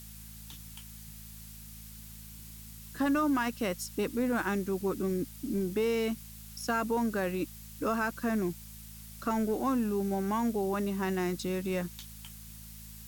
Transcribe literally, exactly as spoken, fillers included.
Kano Market ɓe ɓuri andugo ɗum be Sabon Gari ɗo ha Kano, kangu on lumo mango woni ha Nigeria.